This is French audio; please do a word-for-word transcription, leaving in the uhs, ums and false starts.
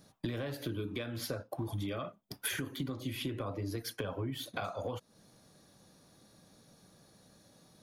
Les restes de Gamsa-Kourdia furent identifiés par des experts russes à Rostov.